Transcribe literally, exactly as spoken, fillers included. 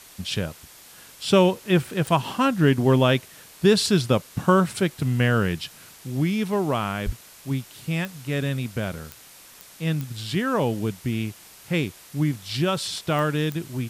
relationship. So if if a hundred were like, this is the perfect marriage, we've arrived, we can't get any better. And zero would be, hey, we've just started, we